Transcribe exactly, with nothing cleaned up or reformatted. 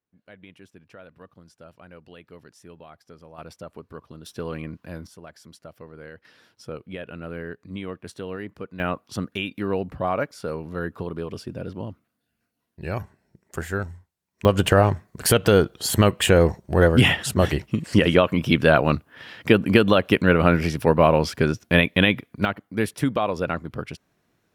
I'd be interested to try the Brooklyn stuff. I know Blake over at Sealbox does a lot of stuff with Brooklyn Distilling and, and selects some stuff over there. So yet another New York distillery putting out some eight-year-old products. So very cool to be able to see that as well. Yeah, for sure. Love to try them, except the smoke show, whatever. Yeah, smoky. Yeah, y'all can keep that one. Good, good luck getting rid of one hundred sixty-four bottles because it ain't, it ain't not. There's two bottles that aren't going to be purchased.